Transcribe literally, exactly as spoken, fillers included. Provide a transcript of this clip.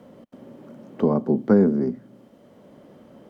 Το αποπέδι!